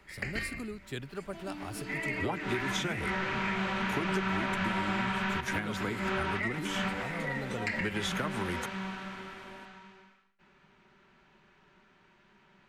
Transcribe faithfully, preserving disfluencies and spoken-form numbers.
సందర్శకులు చరిత్ర పట్ల ఆసక్తి చూపారు. What did it say? Could the Greek be used to translate hieroglyphs? The discovery